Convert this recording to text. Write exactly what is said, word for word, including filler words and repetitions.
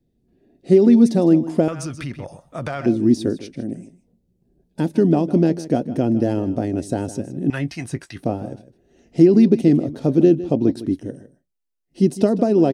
Haley was telling crowds of people about his research journey. After Malcolm X got gunned down by an assassin in nineteen sixty-five, Haley became a coveted public speaker. He'd start by lecturing